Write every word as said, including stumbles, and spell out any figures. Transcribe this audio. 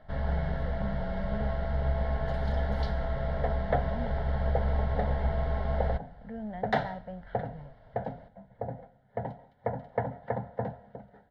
เรื่องนั้นกลายเป็นข่าวใหญ่